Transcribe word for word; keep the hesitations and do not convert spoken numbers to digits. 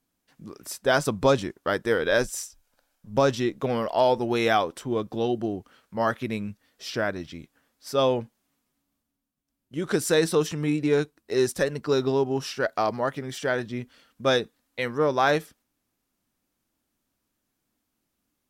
That's a budget right there. That's budget going all the way out to a global marketing strategy. So you could say social media is technically a global stra- uh, marketing strategy, but in real life,